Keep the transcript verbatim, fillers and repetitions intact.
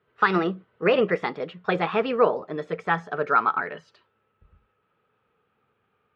Finally, rating percentage plays a heavy role in the success of a drama artist.